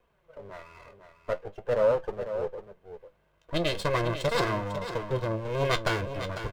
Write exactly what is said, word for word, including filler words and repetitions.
parteciperò come voto. Quindi insomma non saranno qualcosa, non a tanti, ma